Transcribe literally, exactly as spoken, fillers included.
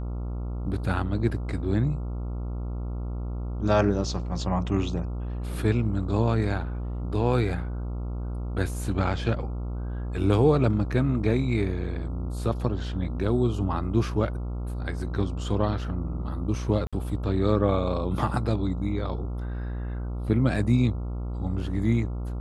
بتاع ماجد الكدواني. لا للاسف ما سمعتوش ده. فيلم ضايع ضايع بس بعشقه. اللي هو لما كان جاي من السفر عشان يتجوز وما عندوش وقت، عايز يتجوز بسرعة عشان ما عندوش وقت، وفي طيارة معدة بيضيع. فيلم قديم، هو مش جديد.